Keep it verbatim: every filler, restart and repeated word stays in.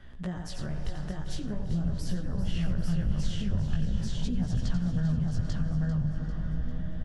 That's right. That she won't let him serve her. She won't. She has a tongue of her own. Has a tongue of her own.